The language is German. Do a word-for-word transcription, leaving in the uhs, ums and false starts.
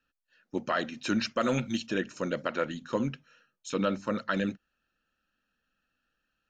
Wobei die Zündspannung nicht direkt von der Batterie kommt, sondern von einem